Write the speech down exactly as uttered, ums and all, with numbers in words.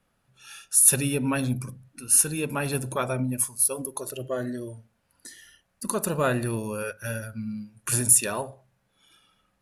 Seria mais, impor- seria mais adequado à minha função do que ao trabalho, do que ao trabalho eh, ehm, presencial?